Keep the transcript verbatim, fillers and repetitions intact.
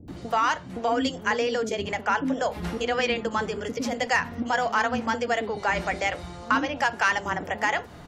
War bowling అలేలో జరిగిన కాల్పుల్లో ఇరవై రెండు మంది మృతి చెందగా మరో అరవై మంది వరకు గాయపడ్డారు. అమెరికా కాలమానం ప్రకారం